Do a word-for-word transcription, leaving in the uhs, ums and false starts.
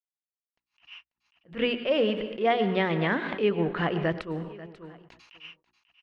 three eighths ya inyanya ĩgũka ithatũ.